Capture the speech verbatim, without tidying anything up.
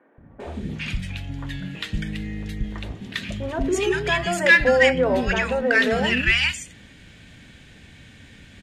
Si no tienes, si no tienes caldo de pollo o caldo de res,